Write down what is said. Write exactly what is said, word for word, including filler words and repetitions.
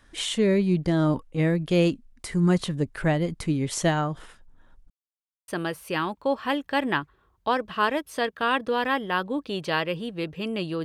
Sure you don't arrogate too much of the credit to yourself? समस्याओं को हल करना और भारत सरकार द्वारा लागू की जा रही विभिन्न योजनाओं